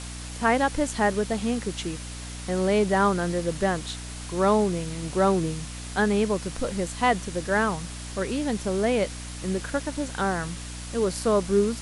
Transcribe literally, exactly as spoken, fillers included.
tied up his head with a handkerchief, and lay down under the bench, groaning and groaning, unable to put his head to the ground, or even to lay it in the crook of his arm, it was so bruised